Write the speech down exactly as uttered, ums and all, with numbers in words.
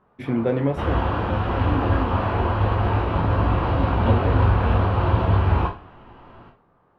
Filme d'animation.